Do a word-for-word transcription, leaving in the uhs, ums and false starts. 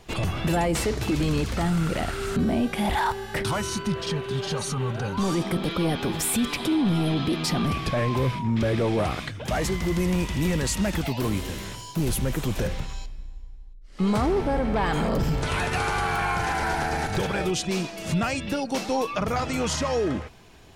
двайсет години танга. Мега рок. двайсет и четири часа на ден. Музиката, която всички ние обичаме. Танго Мега Рок. двайсет години ние не сме като другите. Ние сме като теб. Мамо Върбанов. Добре дошли в най-дългото радиошоу.